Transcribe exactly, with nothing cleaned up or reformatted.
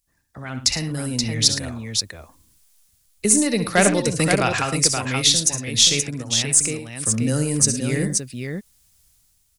around ten million years ago. Isn't it incredible Isn't it to think about how these formations have been shaping the landscape for millions of years?